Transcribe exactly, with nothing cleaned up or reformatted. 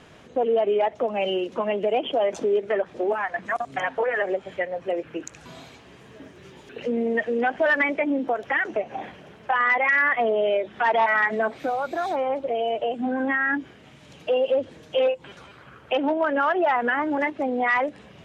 solidaridad con el con el derecho a decidir de los cubanos, ¿no? En apoyo a la realización de un plebiscito. No, no solamente es importante para eh, para nosotros es eh, es una es, es es un honor y además es una señal